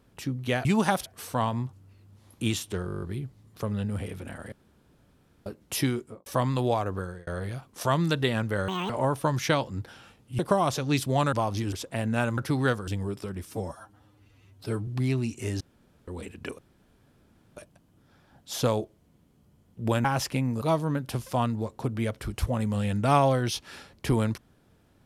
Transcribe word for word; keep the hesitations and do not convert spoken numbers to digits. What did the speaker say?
to get you have to, from East Derby, from the New Haven area, uh, to from the Waterbury area, from the Danbury area, or from Shelton, you cross at least one involves users, and then two rivers in Route thirty-four. There really is a way to do it. So when asking the government to fund what could be up to twenty million dollars to improve